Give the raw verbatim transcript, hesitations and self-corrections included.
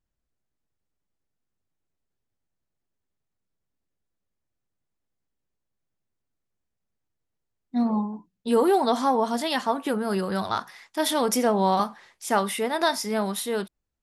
嗯，游泳的话，我好像也好久没有游泳了，但是我记得我小学那段时间我是有。